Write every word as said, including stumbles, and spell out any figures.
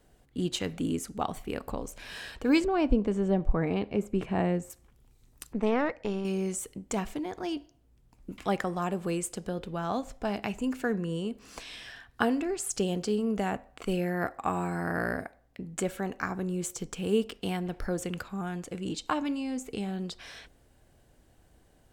each of these wealth vehicles. The reason why I think this is important is because there is definitely like a lot of ways to build wealth, but I think for me, understanding that there are different avenues to take and the pros and cons of each avenues and